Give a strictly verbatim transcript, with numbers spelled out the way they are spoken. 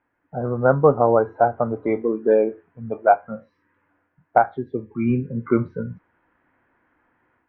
I remember how I sat on the table there in the blackness, patches of green and crimson.